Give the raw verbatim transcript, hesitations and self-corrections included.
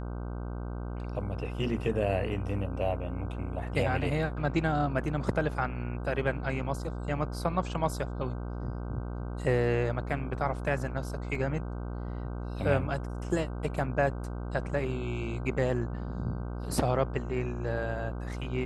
طب ما تحكي لي كده ايه الدنيا في دهب، يعني ممكن الواحد يعمل يعني ايه؟ هي مدينة مدينة مختلفة عن تقريبا أي مصيف. هي ما تصنفش مصيف قوي. آه، مكان بتعرف تعزل نفسك فيه جامد. آم، تمام. هتلاقي كامبات، هتلاقي جبال، سهرات بالليل، آه، تخييم.